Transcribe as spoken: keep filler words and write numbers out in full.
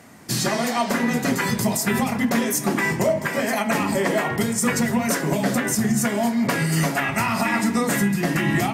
Šalej a brunety, vlastní farby pěcku, opět a nahé a bez oček v lesku, tak svý se on a naháču do studí.